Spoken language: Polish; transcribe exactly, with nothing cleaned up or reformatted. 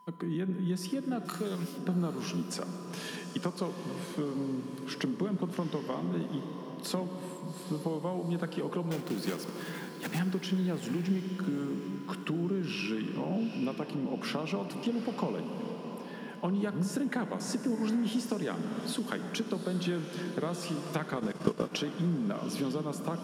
Jest jednak pewna różnica. I to, co, z czym byłem konfrontowany i co wywoływało mnie taki ogromny entuzjazm. Ja miałem do czynienia z ludźmi, którzy żyją na takim obszarze od wielu pokoleń. Oni jak z rękawa sypią różnymi historiami. Słuchaj, czy to będzie raz taka anegdota, czy inna, związana z taką